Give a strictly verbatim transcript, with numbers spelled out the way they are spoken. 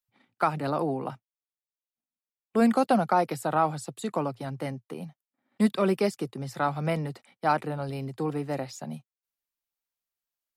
kahdella uulla. Luin kotona kaikessa rauhassa psykologian tenttiin. Nyt oli keskittymisrauha mennyt ja adrenaliini tulvi veressäni.